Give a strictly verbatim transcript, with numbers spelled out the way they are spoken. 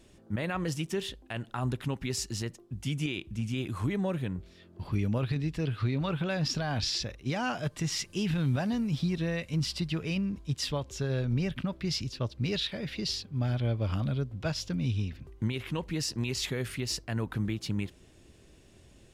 Mijn naam is Dieter en aan de knopjes zit Didier. Didier, goedemorgen. Goedemorgen Dieter, goedemorgen luisteraars. Ja, het is even wennen hier in Studio één. Iets wat uh, meer knopjes, iets wat meer schuifjes, maar uh, we gaan er het beste mee geven. Meer knopjes, meer schuifjes en ook een beetje meer